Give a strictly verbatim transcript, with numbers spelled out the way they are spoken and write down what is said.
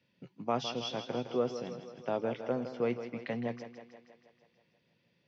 Baso sakratua zen, eta bertan zuhaitz bikainak zeuden.